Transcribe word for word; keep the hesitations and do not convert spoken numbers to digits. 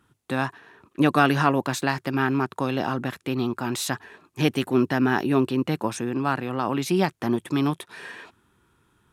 tyttöä, joka oli halukas lähtemään matkoille Albertinin kanssa heti kun tämä jonkin tekosyyn varjolla olisi jättänyt minut,